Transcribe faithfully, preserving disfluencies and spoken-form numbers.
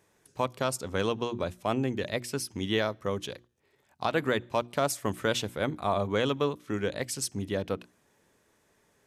Podcast available by funding the Access Media project. Other great podcasts from Fresh F M are available through the access media dot